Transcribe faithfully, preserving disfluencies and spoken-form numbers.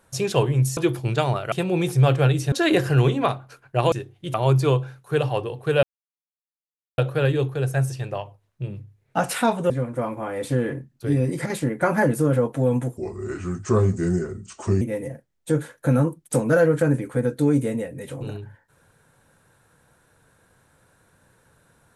新手运气就膨胀了，然后天莫名其妙赚了一千，这也很容易嘛。然后一然后就亏了好多，亏了亏了又亏了三四千刀。嗯，啊，差不多这种状况也是，对，也一开始刚开始做的时候不温不火，我的也是赚一点点亏。就可能总的来说赚的比亏的多一点点那种的。嗯。